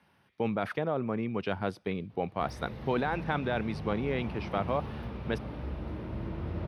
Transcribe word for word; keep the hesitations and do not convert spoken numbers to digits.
بمب افکن آلمانی مجهز به این بمب‌ها هستند. هلند هم در میزبانی این کشورها مثل